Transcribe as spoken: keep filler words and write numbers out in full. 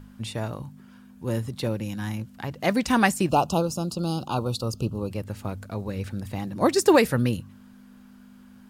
show with Jodie, and I, I every time I see that type of sentiment, I wish those people would get the fuck away from the fandom, or just away from me.